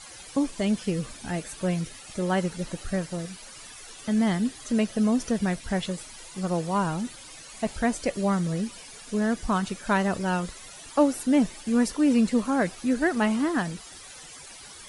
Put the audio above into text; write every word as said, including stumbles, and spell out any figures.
"Oh, thank you," I exclaimed, delighted with the privilege. And then, to make the most of my precious little while, I pressed it warmly, whereupon she cried out loud, "Oh, Smith, you are squeezing too hard. You hurt my hand."